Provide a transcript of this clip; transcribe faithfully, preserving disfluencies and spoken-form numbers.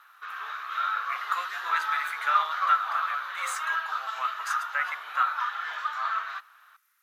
El código es verificado tanto en el disco como cuando se está ejecutando.